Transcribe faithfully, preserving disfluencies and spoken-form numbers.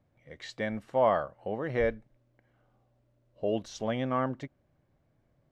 Extend far overhead. Hold sling and arm together.